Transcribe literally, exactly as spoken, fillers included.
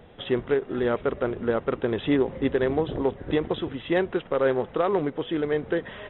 siempre le ha, le ha pertenecido y tenemos los tiempos suficientes para demostrarlo. Muy posiblemente